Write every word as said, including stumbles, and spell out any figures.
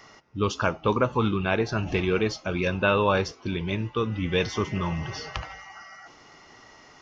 Los cartógrafos lunares anteriores habían dado a este elemento diversos nombres.